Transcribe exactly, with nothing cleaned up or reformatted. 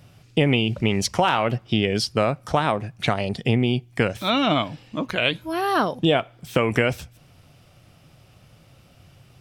Imi means cloud. He is the cloud giant, Imi Guth. Oh, okay. Wow. Yeah, Thoguth.